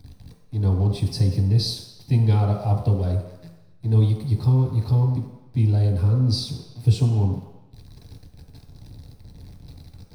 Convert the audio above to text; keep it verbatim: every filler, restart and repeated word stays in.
you know, once you've taken this thing out of, out of the way, you know, you you can't you can't be, be laying hands for someone